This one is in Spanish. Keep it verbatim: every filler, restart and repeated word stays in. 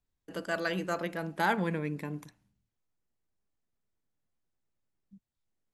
tocar la guitarra y cantar, bueno, me encanta.